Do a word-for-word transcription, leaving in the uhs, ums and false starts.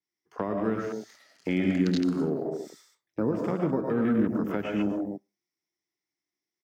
progress, and your new goals. Now let's talk about earning your professional